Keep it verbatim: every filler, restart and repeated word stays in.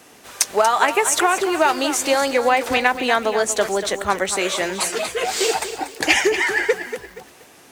Well, I guess talking about me stealing your wife may not be on the list of legit conversations.